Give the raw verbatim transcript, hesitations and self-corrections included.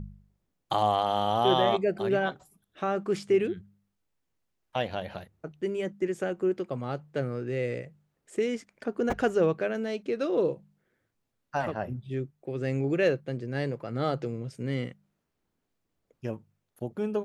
あ大学が把握してる、うん、はいはいはい。勝手にやってるサークルとかもあったので、正確な数は分からないけど、はいはい。じゅっこぜん後ぐらいだったんじゃないのかなと思いますね。いや、僕の